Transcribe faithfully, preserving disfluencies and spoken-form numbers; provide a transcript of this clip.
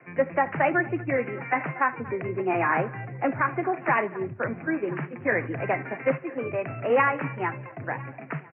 discuss cybersecurity best practices using A I, and practical strategies for improving security against sophisticated A I-enhanced threats.